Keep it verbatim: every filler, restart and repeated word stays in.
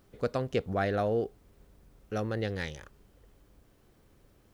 ก็ต้องเก็บไว้แล้วแล้วมันยังไงอ่ะ